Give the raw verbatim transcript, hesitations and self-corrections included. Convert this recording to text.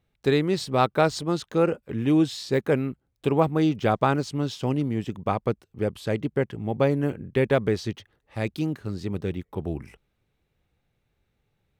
ترٛیٚیمِس واقعس منٛز کٔر لیوٚس سیٚکَن تٔرۄَہ مئی جاپانس منٛز سونی میوٗزک باپتھ ویب سائٹہِ پٮ۪ٹھ مُبینہٕ ڈیٹا بیسٕچ ہیکنگ ہٕنٛز ذمہٕ دٲری قبوٗل۔